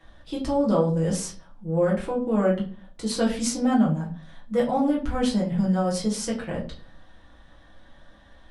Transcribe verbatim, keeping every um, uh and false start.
He told all this, word for word, to Sophismenona, the only person who knows his secret.